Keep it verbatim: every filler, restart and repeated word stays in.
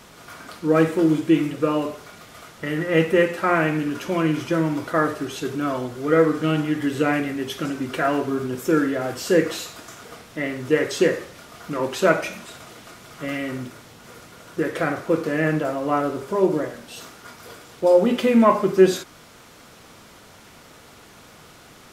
rifle was being developed. And at that time, in the twenties, General MacArthur said, no, whatever gun you're designing, it's going to be calibered in the thirty aught six, and that's it, no exceptions. And that kind of put the end on a lot of the programs. Well, we came up with this